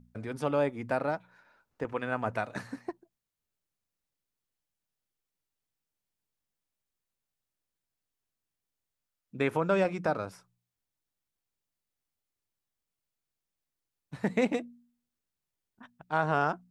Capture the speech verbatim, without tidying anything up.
Ante un solo de guitarra te ponen a matar. De fondo había guitarras. Ajá.